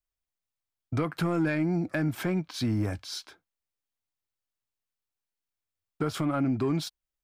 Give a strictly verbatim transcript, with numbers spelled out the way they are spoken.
Doktor Leng empfängt Sie jetzt. Das von einem Dunst